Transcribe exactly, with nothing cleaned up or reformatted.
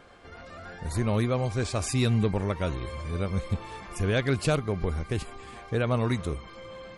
Es decir, nos íbamos deshaciendo por la calle. Era, se veía que el charco, pues aquello era Manolito.